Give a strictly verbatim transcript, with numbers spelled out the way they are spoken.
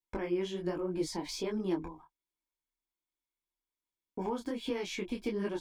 Проезжей дороги совсем не было. В воздухе ощутительно